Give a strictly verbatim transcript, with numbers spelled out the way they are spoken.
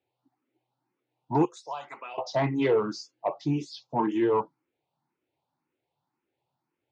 Looks like about ten years apiece for your